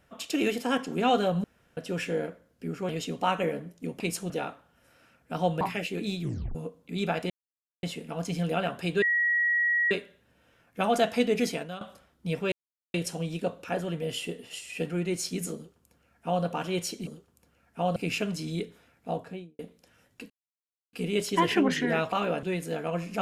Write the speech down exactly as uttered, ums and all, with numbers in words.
这个游戏它主要的就是，比如说游戏有八个人，有可以抽奖，然后我们开始有一有有一百点血，然后进行两两配对，对，然后在配对之前呢，你会从一个牌组里面选选出一堆棋子，然后呢把这些棋子，然后呢可以升级，然后可以给给这些棋子升级啊，发挥完对子呀，然后让